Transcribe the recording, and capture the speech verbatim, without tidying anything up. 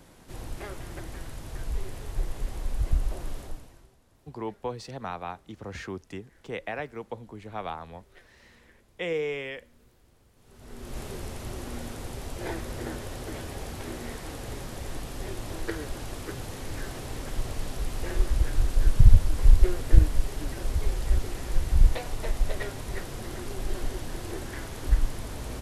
Un gruppo che si chiamava I Prosciutti, che era il gruppo con cui giocavamo. E